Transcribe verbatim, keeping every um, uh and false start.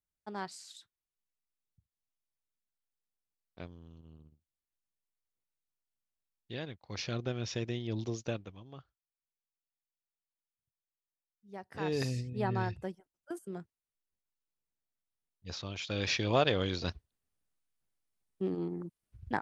عناصر. Hmm, yani koşar demeseydin yıldız derdim ama. Yakar. Ee, Yanar da yıldız mı? ya sonuçta ışığı var ya o yüzden. Hmm. No.